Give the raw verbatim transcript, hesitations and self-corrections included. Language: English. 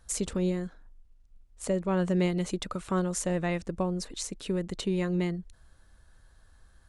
Citoyen, said one of the men as he took a final survey of the bonds which secured the two young men.